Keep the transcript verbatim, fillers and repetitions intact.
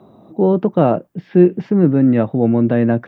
こことか、す住む分にはほぼ問題なく